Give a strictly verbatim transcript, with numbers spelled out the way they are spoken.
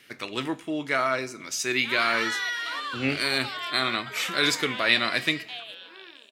like the Liverpool guys and the City guys. Mm-hmm. Eh, I don't know. I just couldn't buy in on. I think